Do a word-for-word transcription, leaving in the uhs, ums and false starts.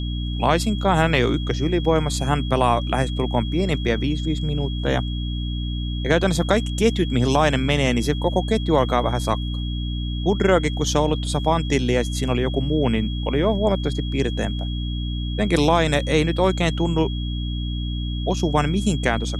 laisinkaan. Hän ei ole ykkösylivoimassa. Hän pelaa lähestulkoon pienimpiä viisi viisi minuutteja. Ja käytännössä kaikki ketjut, mihin Laine menee, niin se koko ketju alkaa vähän sakkaa. Woodrowikin, kun se on ollut tuossa Fantilli ja sitten siinä oli joku muu, niin oli jo huomattavasti piirteempää. Jotenkin Laine ei nyt oikein tunnu osuvan mihinkään tuossa